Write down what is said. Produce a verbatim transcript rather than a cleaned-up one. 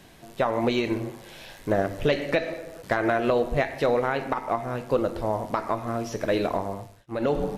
chồng miền nè plei kịch cả na lô phẹt châu lai bạc ở hai con ở thò bạc ở hai sợi cây lọ mà nút